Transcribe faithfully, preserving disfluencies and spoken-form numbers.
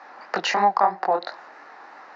Почему компот?